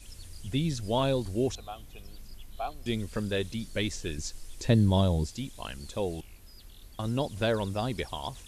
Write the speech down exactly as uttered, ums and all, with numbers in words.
These wild water mountains, bounding from their deep bases, ten miles deep I'm told, are not there on thy behalf.